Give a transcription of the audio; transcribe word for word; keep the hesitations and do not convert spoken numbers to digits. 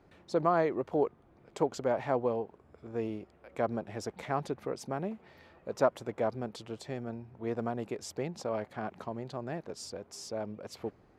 So my report talks about how well the government has accounted for its money. It's up to the government to determine where the money gets spent, so I can't comment on that. It's, it's, um, it's for